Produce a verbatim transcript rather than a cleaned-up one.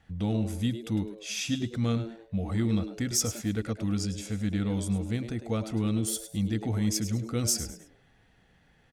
Dom Vito Schlickmann morreu na terça-feira, quatorze de fevereiro, aos noventa e quatro anos, em decorrência de um câncer.